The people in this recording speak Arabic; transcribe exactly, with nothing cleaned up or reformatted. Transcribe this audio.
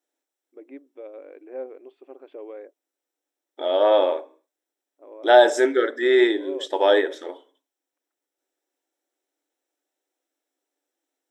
بجيب آه، اللي هي نص فرخه شوايه. اه هو لا، الزنجر دي اه مش طبيعية بصراحة.